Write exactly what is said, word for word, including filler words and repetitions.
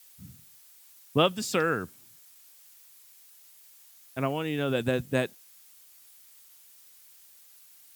Love to serve. And I want you to know that that that